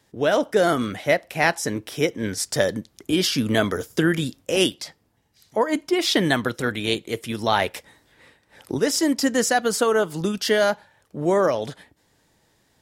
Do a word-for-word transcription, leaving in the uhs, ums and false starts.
Welcome, het cats and kittens, to issue number thirty-eight, or edition number thirty-eight if you like. Listen to this episode of Lucha World